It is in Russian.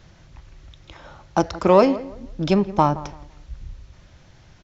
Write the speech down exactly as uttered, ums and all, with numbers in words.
открой гемпад